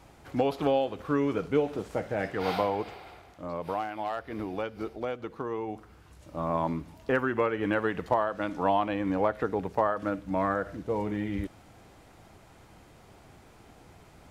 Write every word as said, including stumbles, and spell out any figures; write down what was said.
Most of all, the crew that built this spectacular boat, uh, Brian Larkin, who led the, led the crew, um, everybody in every department, Ronnie in the electrical department, Mark and Cody,